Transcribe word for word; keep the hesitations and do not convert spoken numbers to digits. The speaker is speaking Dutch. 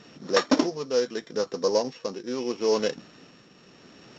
blijkt overduidelijk dat de balans van de eurozone